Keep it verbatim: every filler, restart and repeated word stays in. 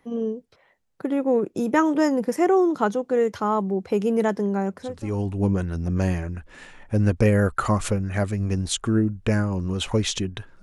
음, 그리고 입양된 그 새로운 가족을 다 뭐 백인이라든가 이렇게 Of the 설정. old woman and the man, and the bare coffin, having been screwed down, was hoisted